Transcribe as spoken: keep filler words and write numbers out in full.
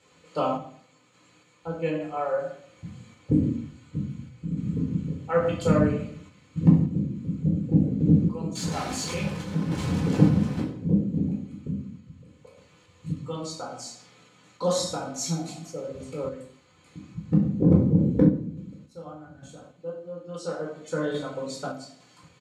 the, again, are arbitrary constants, okay? Constants. Constants. sorry, sorry. So, ano na siya? Those are arbitrary na constants.